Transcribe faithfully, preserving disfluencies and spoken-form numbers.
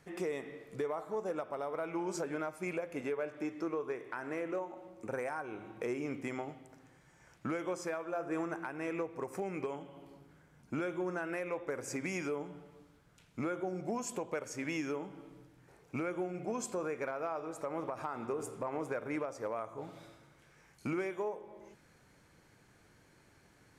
que debajo de la palabra luz hay una fila que lleva el título de anhelo real e íntimo. Luego se habla de un anhelo profundo, luego un anhelo percibido, luego un gusto percibido, luego un gusto degradado, estamos bajando, vamos de arriba hacia abajo, luego